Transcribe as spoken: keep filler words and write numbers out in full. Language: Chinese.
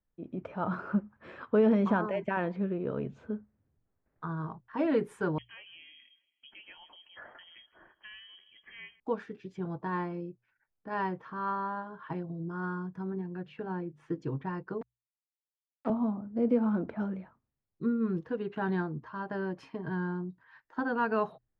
一一条，我也很想带哦家人去旅游一次。啊，还有一次我过世之前，我带带他还有我妈，他们两个去了一次九寨沟。哦，那地方很漂亮。嗯，特别漂亮。它的天，嗯、它的那个湖